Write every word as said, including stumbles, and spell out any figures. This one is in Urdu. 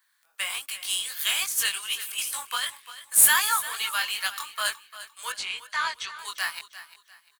بینک کی غیر ضروری فیسوں پر ضائع ہونے والی رقم پر مجھے تعجب ہوتا ہے۔